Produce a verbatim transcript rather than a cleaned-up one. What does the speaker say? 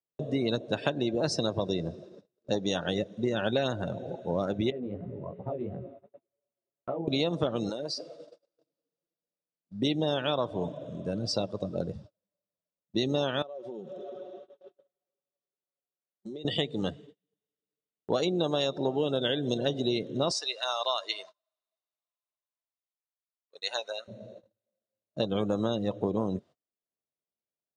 يؤدي إلى التحلي بأسنى فضيلة بأعلاها وأبينها وأظهرها، أو لينفع الناس بما عرفوا، عندنا ساقط الألف، بما عرفوا من حكمة، وإنما يطلبون العلم من أجل نصر آرائهم. ولهذا العلماء يقولون